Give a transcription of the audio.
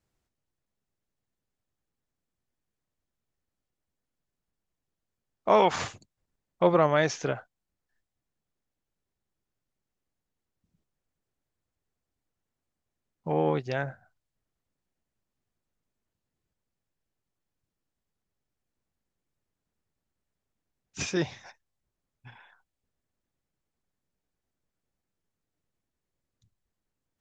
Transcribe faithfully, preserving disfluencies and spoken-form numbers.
Uf, obra maestra. Oh, ya. Sí.